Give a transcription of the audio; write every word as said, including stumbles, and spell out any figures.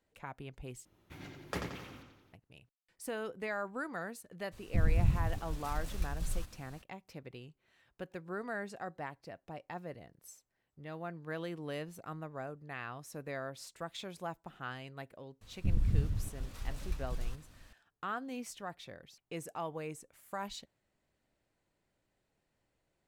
copy and paste like me. So there are rumors that the area had a large amount of satanic activity, but the rumors are backed up by evidence. No one really lives on the road now, so there are structures left behind like old chicken coops and empty buildings. On these structures is always fresh